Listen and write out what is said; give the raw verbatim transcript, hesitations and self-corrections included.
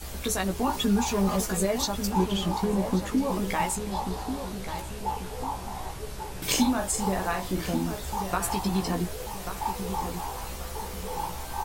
gibt es eine bunte Mischung aus gesellschaftspolitischen Themen, Kultur und geistlichen Klimaziele erreichen können, was die Digitalisierung